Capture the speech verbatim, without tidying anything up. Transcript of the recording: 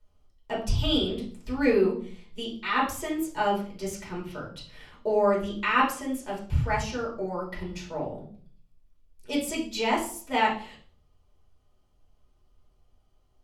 obtained through the absence of discomfort or the absence of pressure or control. It suggests that